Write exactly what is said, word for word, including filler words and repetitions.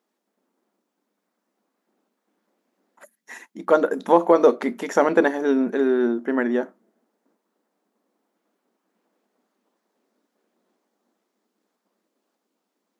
¿Y cuándo vos cuándo qué qué examen tenés el el primer día?